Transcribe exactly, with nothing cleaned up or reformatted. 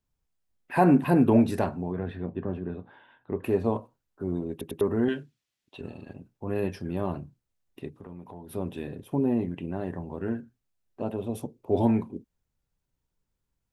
한, 한 농지당 뭐 이런 식으로 이런 식으로 해서 그렇게 해서 그 를 이제 보내주면 이렇게 그러면 거기서 이제 손해율이나 이런 거를 따져서 소- 보험